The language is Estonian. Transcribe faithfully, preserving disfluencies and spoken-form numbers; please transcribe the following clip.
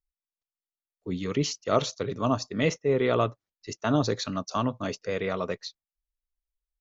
Kui jurist ja arst olid vanasti meeste erialad, siis tänaseks on nad saanud naiste erialadeks.